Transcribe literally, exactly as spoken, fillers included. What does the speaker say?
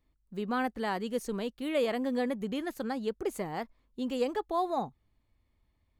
விமானத்துல அதிக சுமை, கீழ இறங்குங்கன்னு திடீர்னு சொன்னா எப்படி சார்? இங்க எங்க போவோம்?